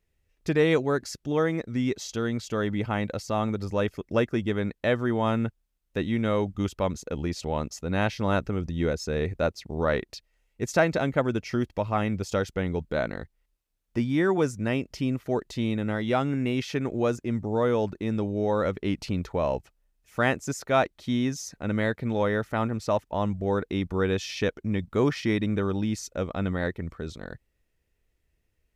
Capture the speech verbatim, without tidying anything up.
Today, we're exploring the stirring story behind a song that has life likely given everyone that you know goosebumps at least once, the national anthem of the U S A. That's right. It's time to uncover the truth behind the Star-Spangled Banner. The year was nineteen fourteen, and our young nation was embroiled in the War of eighteen twelve. Francis Scott Keyes, an American lawyer, found himself on board a British ship negotiating the release of an American prisoner.